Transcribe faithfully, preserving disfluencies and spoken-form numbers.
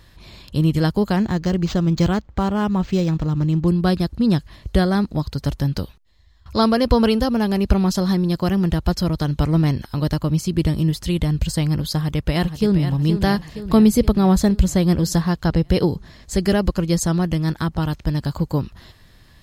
Ini dilakukan agar bisa menjerat para mafia yang telah menimbun banyak minyak dalam waktu tertentu. Lambannya pemerintah menangani permasalahan minyak goreng mendapat sorotan parlemen. Anggota Komisi Bidang Industri dan Persaingan Usaha D P R, Hilmi, meminta Komisi Pengawasan Persaingan Usaha K P P U segera bekerja sama dengan aparat penegak hukum.